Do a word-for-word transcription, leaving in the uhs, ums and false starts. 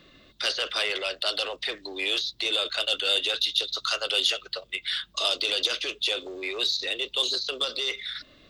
Pasapaya Tandaro Pebguius, Dilla Canada, Jarchi Canada Jankatami, Dilla Jarchu Jaguius, and it was somebody